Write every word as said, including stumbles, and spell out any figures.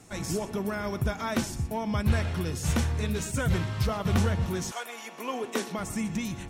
Walk around with the ice on my necklace. In the seven, driving reckless. Honey, you blew it if my C D